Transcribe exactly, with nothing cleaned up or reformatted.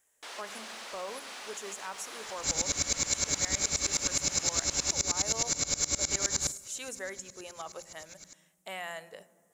or I think both, which was absolutely horrible. She'd been married to this person for, I think, a while, but they were just, she was very deeply in love with him, and